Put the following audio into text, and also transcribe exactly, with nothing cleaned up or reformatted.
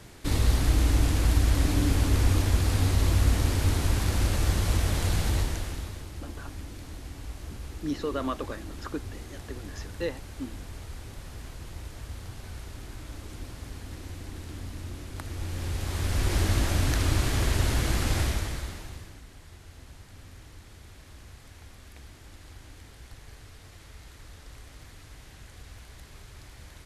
なんか味噌玉とかいうのを作ってやっていくんですよね。うん